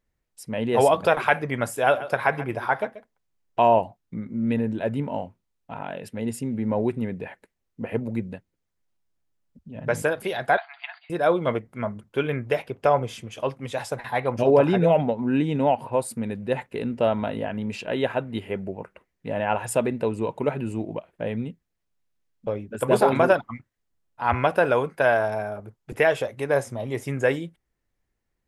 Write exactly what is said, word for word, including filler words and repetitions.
اسماعيل هو ياسين. اكتر حد بيمثل، اكتر حد بيضحكك؟ اه م- من القديم اه. آه، اسماعيل ياسين بيموتني من الضحك، بحبه جدا يعني. بس أنا في، انت عارف ان في ناس كتير قوي ما, بت... ما بتقول ان الضحك بتاعه مش مش ألط... مش احسن حاجه ومش هو الطف ليه حاجه. نوع م- ليه نوع خاص من الضحك، انت ما يعني مش اي حد يحبه برضه، يعني على حسب انت وذوقك، كل واحد وذوقه بقى، فاهمني؟ طيب بس طب ده بص، هو ذوق. عامه عامه لو انت بتعشق كده اسماعيل ياسين زيي،